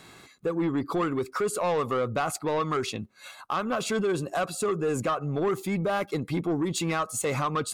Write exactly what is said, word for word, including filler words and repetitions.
that we recorded with Chris Oliver of Basketball Immersion. I'm not sure there's an episode that has gotten more feedback and people reaching out to say how much